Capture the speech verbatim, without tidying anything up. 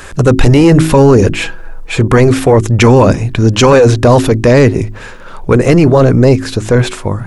that the Penean foliage should bring forth joy to the joyous Delphic deity when any one it makes to thirst for.